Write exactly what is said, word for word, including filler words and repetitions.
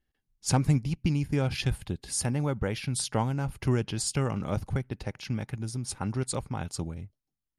Something deep beneath the Earth shifted, sending vibrations strong enough to register on earthquake detection mechanisms hundreds of miles away.